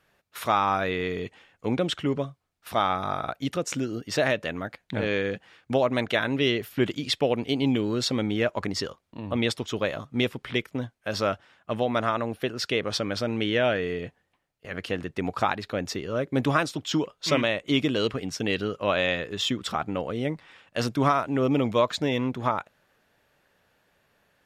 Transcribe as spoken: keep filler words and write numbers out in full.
fra øh, ungdomsklubber, fra idrætslivet, især her i Danmark, ja. øh, hvor man gerne vil flytte e-sporten ind i noget, som er mere organiseret mm. og mere struktureret, mere forpligtende, altså, og hvor man har nogle fællesskaber, som er sådan mere, øh, jeg vil kalde det demokratisk orienteret, ikke? Men du har en struktur, som mm. er ikke lavet på internettet og er syv tretten år, ikke? Altså, du har noget med nogle voksne inde, du har